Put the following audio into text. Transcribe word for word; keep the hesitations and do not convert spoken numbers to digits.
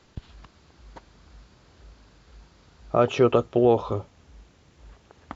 а че так плохо